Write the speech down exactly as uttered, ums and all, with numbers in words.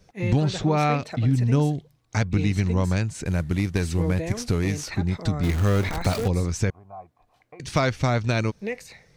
Bonsoir, you know I believe in romance, and I believe there's romantic stories who need to be heard by all of us every night. eight five five nine oh Next.